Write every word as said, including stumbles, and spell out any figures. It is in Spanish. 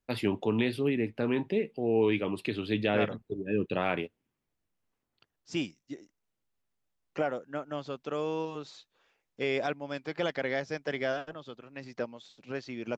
relación con eso directamente o digamos que eso se ya Claro, dependería de otra área? sí, y- claro, no- nosotros, eh, al momento en que la carga está entregada, nosotros necesitamos recibir la